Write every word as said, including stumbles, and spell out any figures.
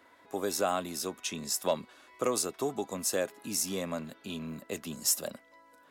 povezali z občinstvom. Prav zato bo koncert izjemen in edinstven.